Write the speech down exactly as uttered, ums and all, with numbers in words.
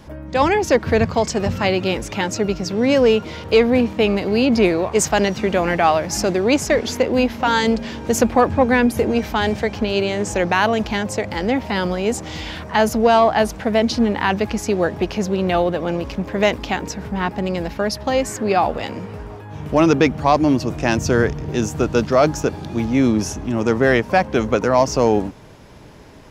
Donors are critical to the fight against cancer because really everything that we do is funded through donor dollars. So the research that we fund, the support programs that we fund for Canadians that are battling cancer and their families, as well as prevention and advocacy work, because we know that when we can prevent cancer from happening in the first place, we all win. One of the big problems with cancer is that the drugs that we use, you know, they're very effective, but they're also